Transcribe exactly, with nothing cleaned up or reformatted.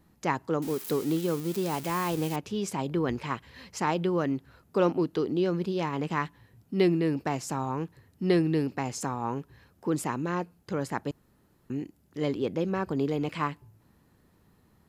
จากกรมอุตุนิยมวิทยาได้นะคะที่สายด่วนค่ะสายด่วนกรมอุตุนิยมวิทยานะคะหนึ่งหนึ่งแปดสอง หนึ่งหนึ่งแปดสองคุณสามารถโทรศัพท์ไปรายละเอียดได้มากกว่านี้เลยนะคะ